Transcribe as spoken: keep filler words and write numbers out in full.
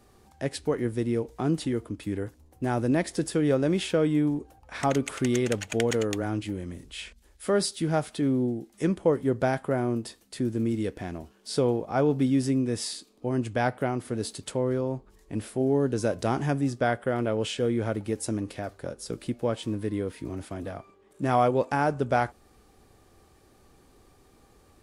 export your video onto your computer. Now, the next tutorial, let me show you how to create a border around you image. First, you have to import your background to the media panel. So I will be using this orange background for this tutorial. And for those that don't have these background, I will show you how to get some in CapCut. So keep watching the video if you want to find out. Now I will add the back